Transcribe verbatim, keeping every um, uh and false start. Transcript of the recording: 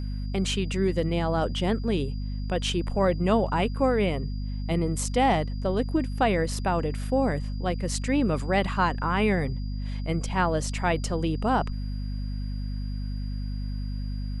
and she drew the nail out gently, but she poured no ichor in, and instead the liquid fire spouted forth like a stream of red-hot iron, and Talus tried to leap up,